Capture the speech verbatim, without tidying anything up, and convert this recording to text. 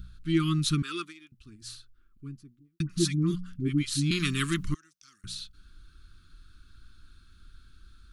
beyond some elevated place, whence a signal may be seen in every part of Paris.